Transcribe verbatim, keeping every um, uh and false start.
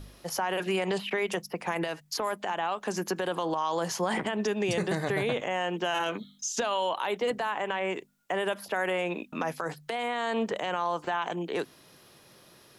side of the industry just to kind of sort that out, because it's a bit of a lawless land in the industry. and um, so I did that, and I ended up starting my first band and all of that. And it